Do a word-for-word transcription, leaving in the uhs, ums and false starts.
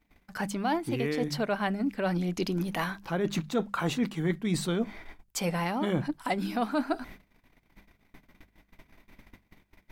하지만 세계 예. 최초로 하는 그런 일들입니다. 달에 직접 가실 계획도 있어요? 제가요? 예. 아니요.